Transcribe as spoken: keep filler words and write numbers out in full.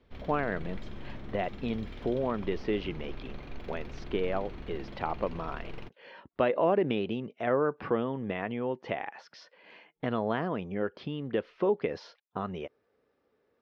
requirements that inform decision-making when scale is top of mind. By automating error-prone manual tasks and allowing your team to focus on the